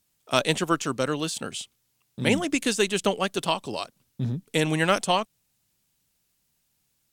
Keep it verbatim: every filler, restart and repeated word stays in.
uh, introverts are better listeners, mm-hmm. mainly because they just don't like to talk a lot. Mm-hmm. And when you're not talking,